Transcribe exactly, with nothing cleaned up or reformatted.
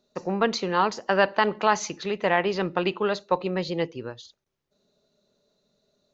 convencionals adaptant clàssics literaris en pel·lícules poc imaginatives.